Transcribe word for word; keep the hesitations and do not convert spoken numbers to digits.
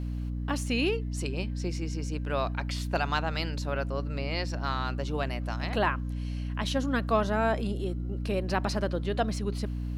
Ah, sí? Sí, sí, sí, sí, sí, però extremadament, sobretot més uh, de joveneta, eh? Clar, això és una cosa i, i, que ens ha passat a tots. Jo també he sigut